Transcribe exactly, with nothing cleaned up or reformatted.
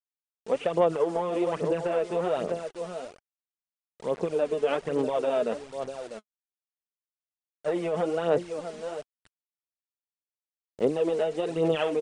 وشر الأمور محدثاتها وكل بدعة ضلالة. أيها الناس، إن من أجل نعم